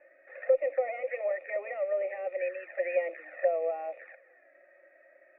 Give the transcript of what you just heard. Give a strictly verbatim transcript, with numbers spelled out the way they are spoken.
Looking for engine work here. We don't really have any need for the engine, so uh,